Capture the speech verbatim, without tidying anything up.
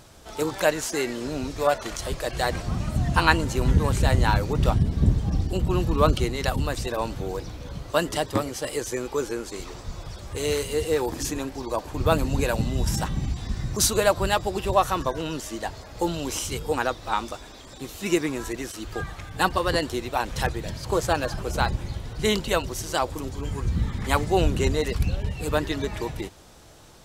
ekuqaliseni ngumuntu wade chayikatani angani nje umuntu ohlanyayo kodwa uNkulunkulu wangenela uMahlela wambona wanthatha wangisa ezenkozenzelo eh ehofisini enkulu kakhulu bangemukela ngomusa kusukela khonapho kutsho kwahamba kumzila omuhle ongalabhamba ifike bengenzela izipho nampa abalandeli banthabela sikhosana sikhosana le into yambusisa kakhulu uNkulunkulu ngiyakubonga ungenele ebantwini bedrobheni.